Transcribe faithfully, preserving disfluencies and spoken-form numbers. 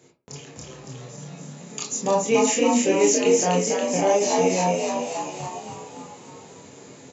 смотреть фильм советский танк вторая серия